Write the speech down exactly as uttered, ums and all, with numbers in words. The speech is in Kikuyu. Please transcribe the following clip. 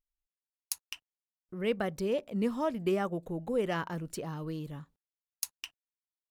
Labour Day nĩ holiday ya gũkũngũĩra aruti a wĩra.